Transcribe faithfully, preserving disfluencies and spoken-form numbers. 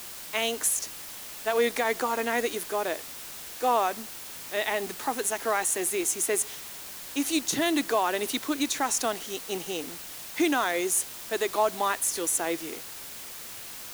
angst, that we would go, God, I know that you've got it. God, and the prophet Zechariah says this, he says, if you turn to God and if you put your trust on in him, who knows but that God might still save you.